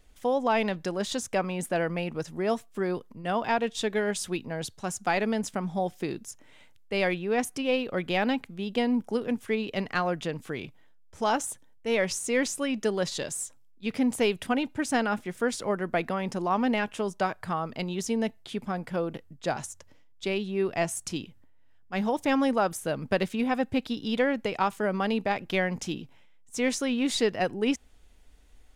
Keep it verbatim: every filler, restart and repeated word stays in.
full line of delicious gummies that are made with real fruit, no added sugar or sweeteners, plus vitamins from Whole Foods. They are U S D A organic, vegan, gluten-free, and allergen-free. Plus, they are seriously delicious. You can save twenty percent off your first order by going to llama naturals dot com and using the coupon code JUST, J U S T. My whole family loves them, but if you have a picky eater, they offer a money-back guarantee. Seriously, you should at least